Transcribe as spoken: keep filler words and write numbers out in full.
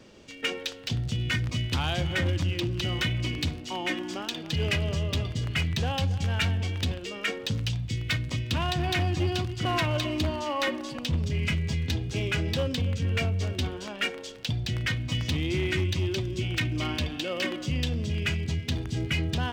I heard you knocking on my door last night, Thelma. I heard you calling out to me in the middle of the night. Say you need my love, you need my